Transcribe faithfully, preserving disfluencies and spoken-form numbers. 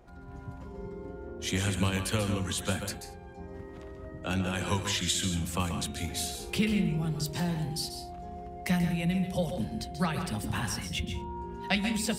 She has my eternal respect, and I hope she soon finds peace. Killing one's parents can be an important rite of passage. A use of